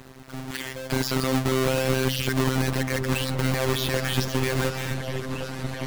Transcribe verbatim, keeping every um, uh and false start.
Ten sezon był szczególny, tak jak już wspomniałeś, jak wszyscy wiemy.